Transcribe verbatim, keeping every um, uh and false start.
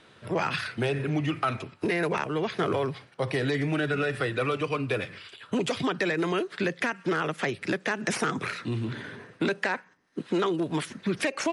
waaw mais mujjul antu. nee na waaw lu wax na loolu. ok léegi mu ne da lay fay da la joxoon délai. mu jox ma délai na ma le quatre naa la fay le quatre décembre. le quatre nangu ma fekk foofu